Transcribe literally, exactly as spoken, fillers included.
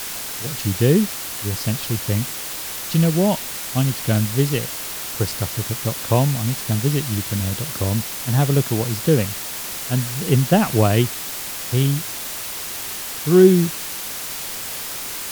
What do you do? You essentially think, do you know what? I need to go and visit chris dufford dot com, I need to go and visit youpreneur dot com and have a look at what he's doing. And in that way, he, through